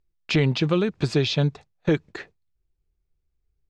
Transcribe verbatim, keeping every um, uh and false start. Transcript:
Gingerly positioned hook.